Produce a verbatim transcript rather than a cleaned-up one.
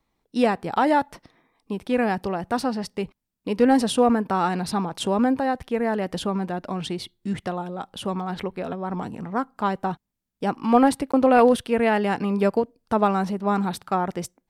iät ja ajat, niitä kirjoja tulee tasaisesti, niitä yleensä suomentaa aina samat suomentajat. Kirjailijat ja suomentajat on siis yhtä lailla suomalaislukijoille varmaankin rakkaita. Ja monesti kun tulee uusi kirjailija, niin joku tavallaan siitä vanhasta kaartista